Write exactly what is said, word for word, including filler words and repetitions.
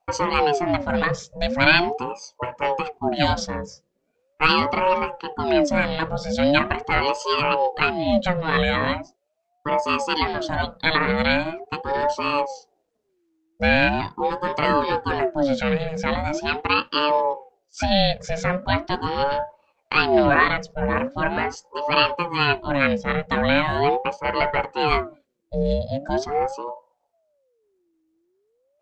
que se organizan de formas diferentes, bastante curiosas. Hay otras en las que comienzan en una posición ya preestablecida. Hay muchas modalidades, por así decirlo, no solo el ajedrez que conoces de uno contra uno con las posiciones iniciales de siempre. Eh, sí, sí se han puesto como a innovar, a explorar formas diferentes de organizar el tablero, de empezar la partida y, y cosas así.